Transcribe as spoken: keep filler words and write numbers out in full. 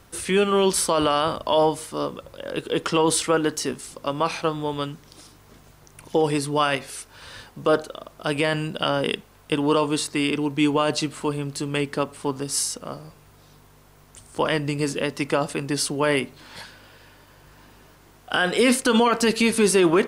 funeral salah of uh, a, a close relative, a mahram woman, or his wife. But again, uh, it, it would obviously, it would be wajib for him to make up for this, uh, for ending his i'tikaf in this way. And if the mu'takif is a witness,